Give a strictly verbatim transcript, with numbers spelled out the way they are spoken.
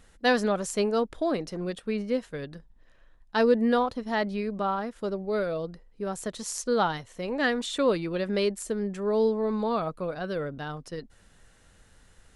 There was not a single point in which we differed. I would not have had you by for the world. You are such a sly thing, I am sure you would have made some droll remark or other about it.